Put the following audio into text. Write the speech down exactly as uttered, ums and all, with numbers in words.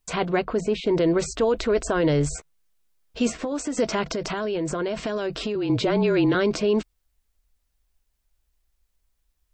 had requisitioned and restored to its owners. His forces attacked Italians on F L O Q in January nineteen